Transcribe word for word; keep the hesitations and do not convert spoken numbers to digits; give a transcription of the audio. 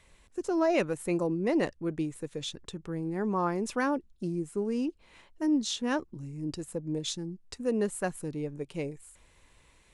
The delay of a single minute would be sufficient to bring their minds round easily and gently into submission to the necessity of the case.